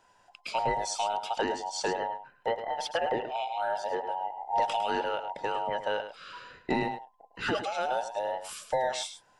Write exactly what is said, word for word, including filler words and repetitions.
First